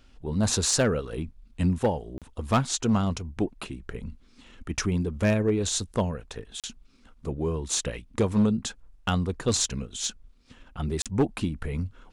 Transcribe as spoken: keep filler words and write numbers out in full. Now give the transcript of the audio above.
will necessarily involve a vast amount of bookkeeping between the various authorities, the world state government and the customers, and this bookkeeping